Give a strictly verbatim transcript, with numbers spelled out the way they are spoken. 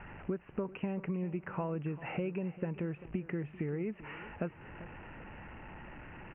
with Spokane Community College's Hagen Center Speaker Series. As